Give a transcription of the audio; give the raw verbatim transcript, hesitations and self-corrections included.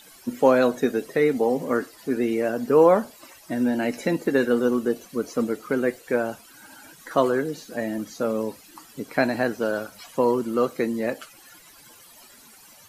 foil to the table or to the uh, door, and then I tinted it a little bit with some acrylic uh, colors, and so it kind of has a faux look, and yet